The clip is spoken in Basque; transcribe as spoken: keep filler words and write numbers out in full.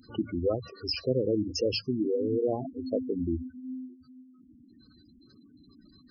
tituluak euskararen giza eskubidea dela aipatzen du.